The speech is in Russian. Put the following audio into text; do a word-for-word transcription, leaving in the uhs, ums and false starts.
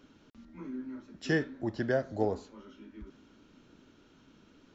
чей у тебя голос